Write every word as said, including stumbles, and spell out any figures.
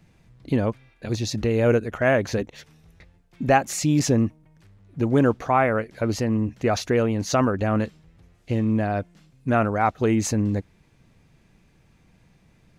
you know, that was just a day out at the Crags. I, that season, the winter prior, I was in the Australian summer down at in uh, Mount Arapiles, and the